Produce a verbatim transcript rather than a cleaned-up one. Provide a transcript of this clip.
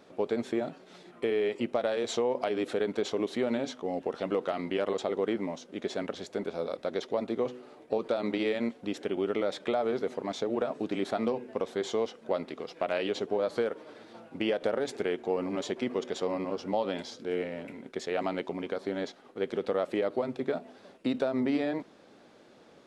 potencia. Eh, y para eso hay diferentes soluciones, como por ejemplo cambiar los algoritmos y que sean resistentes a ataques cuánticos, o también distribuir las claves de forma segura utilizando procesos cuánticos. Para ello se puede hacer vía terrestre con unos equipos que son unos modems de, que se llaman de comunicaciones o de criptografía cuántica, y también